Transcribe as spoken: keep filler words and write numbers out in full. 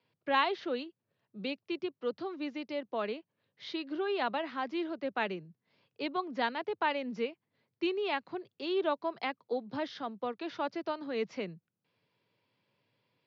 প্রায়শই, ব্যক্তিটি প্রথম ভিজিটের পরে শীঘ্রই আবার হাজির হতে পারেন এবং জানাতে পারেন যে তিনি এখন এই রকম এক অভ্যাস সম্পর্কে সচেতন হয়েছেন।